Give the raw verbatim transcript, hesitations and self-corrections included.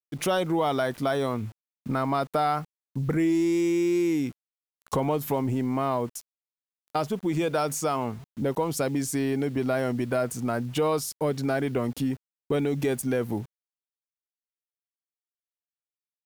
You try roar like lion. Na matter bray comot from him mouth. As people hear that sound, they come sabi say no be lion be that, na just ordinary donkey wey no get level.